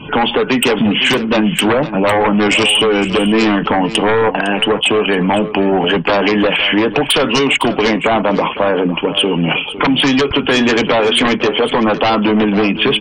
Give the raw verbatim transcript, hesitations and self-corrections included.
constaté qu'il y avait une fuite dans le toit. Alors, on a juste euh, donné un contrat à Toiture Raymond pour réparer la fuite, pour que ça dure jusqu'au printemps avant de refaire une toiture neuve. Comme c'est là, toutes les réparations ont été faites, on attend en deux mille vingt-six